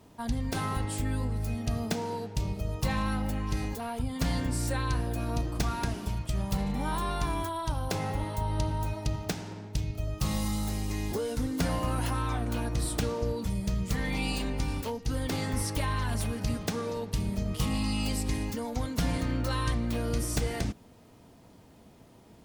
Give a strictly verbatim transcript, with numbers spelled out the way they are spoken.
Finding our truth in a hope of doubt, lying inside our quiet drama, wearing your heart like a stolen dream, opening skies with your broken keys. No one can blind us.